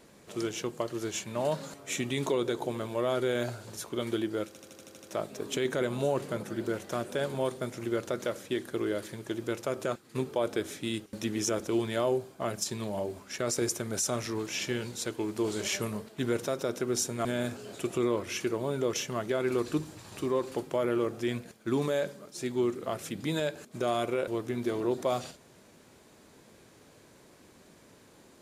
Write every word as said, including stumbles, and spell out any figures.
patruzeci și opt patruzeci și nouă și dincolo de comemorare discutăm de libertate. Cei care mor pentru libertate, mor pentru libertatea fiecăruia, fiindcă libertatea nu poate fi divizată. Unii au, alții nu au. Și asta este mesajul și în secolul douăzeci și unu. Libertatea trebuie să ne tuturor, și românilor, și maghiarilor, tuturor popoarelor din lume. Sigur, ar fi bine, dar vorbim de Europa.